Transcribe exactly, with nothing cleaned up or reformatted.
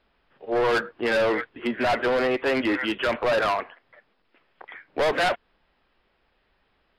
or, you know, he's not doing anything, you, you jump right on. Well, that